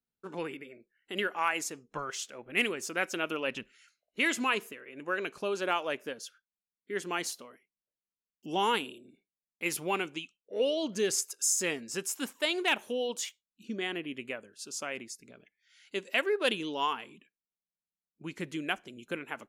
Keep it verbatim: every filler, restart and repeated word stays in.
bleeding and your eyes have burst open. Anyway, so that's another legend. Here's my theory, and we're going to close it out like this. Here's my story. Lying is one of the oldest sins. It's the thing that holds humanity together, societies together. If everybody lied, we could do nothing. You couldn't have a